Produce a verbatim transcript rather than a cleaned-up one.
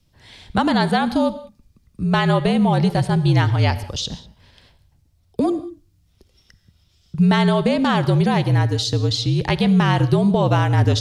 من به نظرم تو منابع مالیت اصلا بی نهایت باشه. اون منابع مردمی رو اگه نداشته باشی، اگه مردم باور نداشته